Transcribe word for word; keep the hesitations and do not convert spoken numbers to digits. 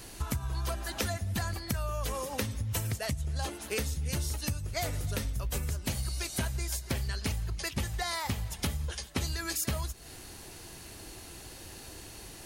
But the dread don't know that love is his together. With a little bit of this and a little bit of that. The lyrics goes.